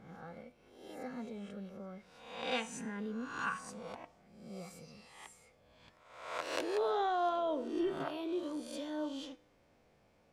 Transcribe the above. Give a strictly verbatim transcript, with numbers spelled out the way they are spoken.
Uh, he's one hundred twenty-four. It's not even possible. Yes, it is. Whoa! You handed Odell.